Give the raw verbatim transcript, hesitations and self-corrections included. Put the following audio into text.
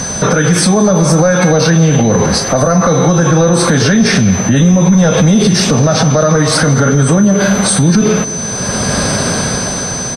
Традиционно вызывает уважение и гордость. А в рамках Года белорусской женщины я не могу не отметить, что в нашем Барановичском гарнизоне служит